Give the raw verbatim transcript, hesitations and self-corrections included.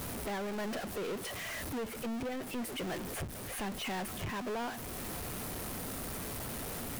element of it with Indian instruments such as tabla